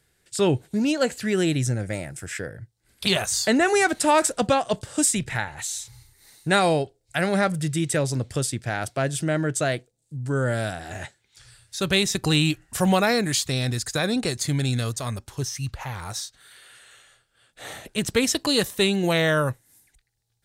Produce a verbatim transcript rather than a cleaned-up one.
So we meet like three ladies in a van for sure. Yes. And then we have a talks about a pussy pass. Now, I don't have the details on the pussy pass, but I just remember it's like, bruh. So basically, from what I understand is, because I didn't get too many notes on the pussy pass, it's basically a thing where